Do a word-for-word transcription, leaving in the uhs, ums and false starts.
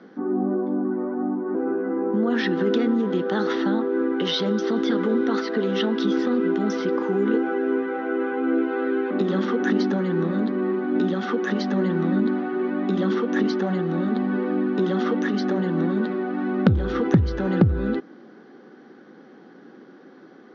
Moi, je veux gagner des parfums. J'aime sentir bon parce que les gens qui sentent bon, c'est cool. Il en faut plus dans le monde. Il en faut plus dans le monde. Il en faut plus dans le monde. Il en faut plus dans le monde. Il en faut plus dans le monde.